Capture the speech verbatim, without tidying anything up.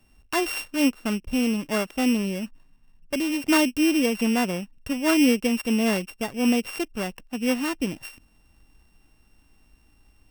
I shrink from paining or offending you, but it is my duty as your mother to warn you against a marriage that will make shipwreck of your happiness.